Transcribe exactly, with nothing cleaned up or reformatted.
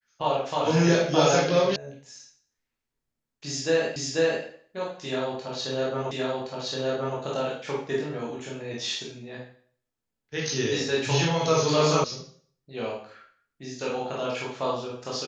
Far Onu ya farklı bayağı yasaklamış. evet. Bizde bizde yoktu ya o tarz şeyler. Ben ya o tarz şeyler. Ben o kadar çok dedim ya ucundan yetiştirin diye. Peki, Bizde çok Digimon tasolarını tasar mısın? yok. Bizde o kadar çok fazla yok. Tasa